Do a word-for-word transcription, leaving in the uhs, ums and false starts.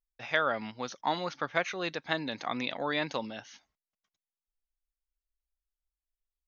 The harem was almost perpetually dependent on the Oriental myth.